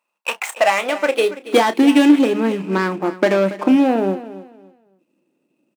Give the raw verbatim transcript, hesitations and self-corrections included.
extraño porque ya tú y yo nos leímos los manhwas, pero es como